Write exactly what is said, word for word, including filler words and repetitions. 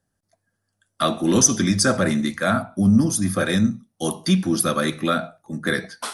El color s'utilitza per indicar un ús diferent o tipus de vehicle concret.